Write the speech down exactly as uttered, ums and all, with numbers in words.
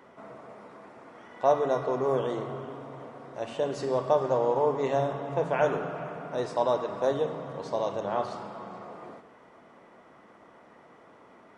قبل طلوع الشمس وقبل غروبها فافعلوا، أي صلاة الفجر وصلاة العصر.